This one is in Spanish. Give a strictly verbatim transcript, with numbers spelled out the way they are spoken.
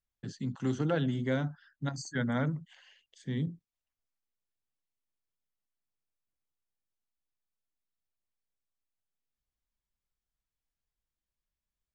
Es incluso la Liga Nacional, sí,